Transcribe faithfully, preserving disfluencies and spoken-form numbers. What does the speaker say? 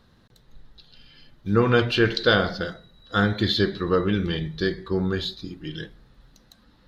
Non accertata, anche se probabilmente commestibile.